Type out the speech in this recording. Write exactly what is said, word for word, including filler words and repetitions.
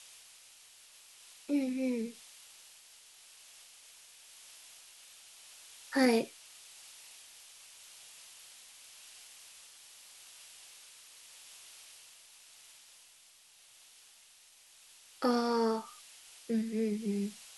うんうん。はい。ああ、うんうんうん。